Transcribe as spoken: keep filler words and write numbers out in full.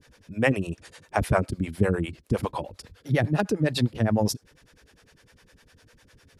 many have found to be very difficult. Yeah, not to mention camels.